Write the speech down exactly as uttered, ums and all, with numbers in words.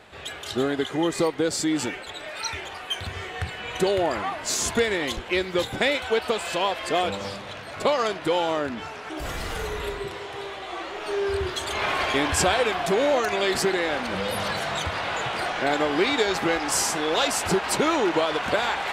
during the course of this season. Dorn spinning in the paint with the soft touch. Taryn Dorn. Inside, and Dorn lays it in. And the lead has been sliced to two by the Pack.